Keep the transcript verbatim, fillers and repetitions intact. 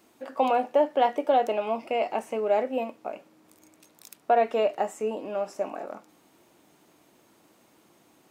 Como esto es plástico, la tenemos que asegurar bien hoy, para que así no se mueva.